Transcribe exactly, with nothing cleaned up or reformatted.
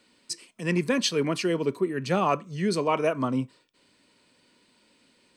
And then eventually, once you're able to quit your job, use a lot of that money